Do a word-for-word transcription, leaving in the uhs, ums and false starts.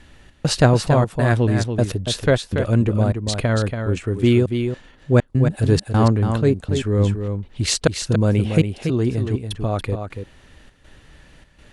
Just how far Natalie's methods threatened to undermine his character was revealed when, when at a sound in Clayton's room, he stuck the money hastily into his pocket.